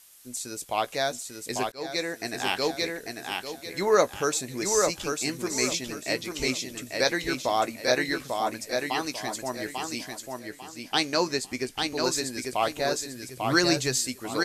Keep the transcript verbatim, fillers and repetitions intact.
to this podcast to this is podcast, a go-getter and an go-getter and an action. You are a person who is seeking information and education to better your body, better your body, better finally transform your physique. I know this because I know this because podcast really just seek results.